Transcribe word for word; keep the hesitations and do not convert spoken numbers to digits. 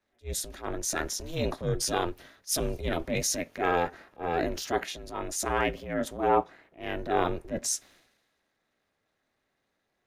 use some common sense, and he includes um, some, you know, basic uh, uh, instructions on the side here as well, and um, it's